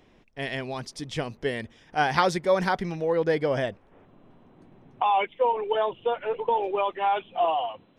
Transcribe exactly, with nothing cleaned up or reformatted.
and, and wants to jump in. Uh, how's it going? Happy Memorial Day. Go ahead. Uh, it's going well. It's going well, guys. Uh,